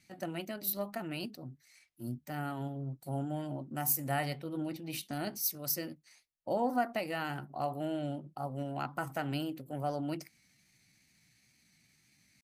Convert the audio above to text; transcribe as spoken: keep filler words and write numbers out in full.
Eu também tenho deslocamento. Então, como na cidade é tudo muito distante, se você ou vai pegar algum, algum apartamento com valor muito